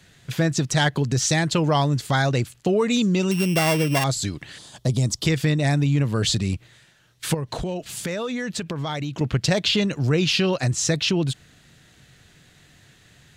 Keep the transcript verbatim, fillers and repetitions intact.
Offensive tackle DeSanto Rollins filed a forty million dollars lawsuit against Kiffin and the university for, quote, failure to provide equal protection, racial, and sexual discrimination.